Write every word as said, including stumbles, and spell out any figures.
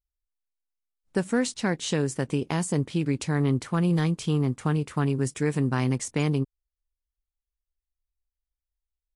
The first chart shows that the S and P return in twenty nineteen and twenty twenty was driven by an expanding